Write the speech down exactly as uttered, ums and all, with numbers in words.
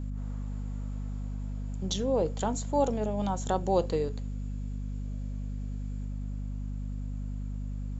джой трансформеры у нас работают